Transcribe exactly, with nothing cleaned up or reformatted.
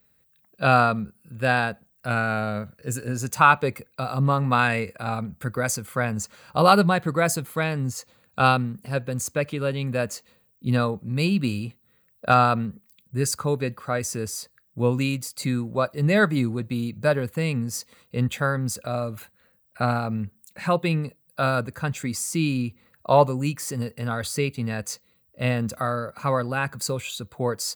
um, that uh, is, is a topic uh, among my um, progressive friends. A lot of my progressive friends um, have been speculating that, you know, maybe um, this COVID crisis will lead to what, in their view, would be better things in terms of um, helping uh, the country see all the leaks in, in our safety net and our how our lack of social supports